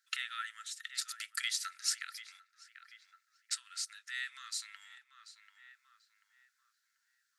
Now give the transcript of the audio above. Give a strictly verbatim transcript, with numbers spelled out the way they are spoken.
系がありまして、ちょっとびっくりしたんですけれども、そうですね。で、まあその